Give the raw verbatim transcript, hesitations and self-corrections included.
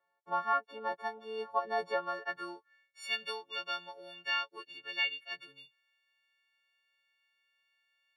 ꯃꯍꯥꯛꯀꯤ ꯃꯊꯪꯒꯤ ꯍꯣꯠꯅꯖꯃꯜ ꯑꯗꯨ ꯁꯦꯝꯗꯣꯛꯂꯕ ꯃꯑꯣꯡꯗ ꯎꯠꯂꯤꯕ ꯂꯥꯏꯔꯤꯛ ꯑꯗꯨꯅꯤ꯫